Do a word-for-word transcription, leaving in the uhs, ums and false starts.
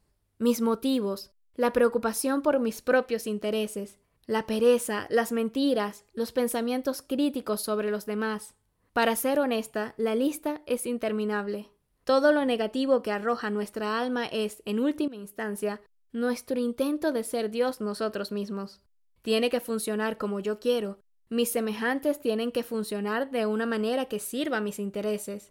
Mis motivos, la preocupación por mis propios intereses, la pereza, las mentiras, los pensamientos críticos sobre los demás. Para ser honesta, la lista es interminable. Todo lo negativo que arroja nuestra alma es, en última instancia, nuestro intento de ser Dios nosotros mismos. Tiene que funcionar como yo quiero. Mis semejantes tienen que funcionar de una manera que sirva a mis intereses.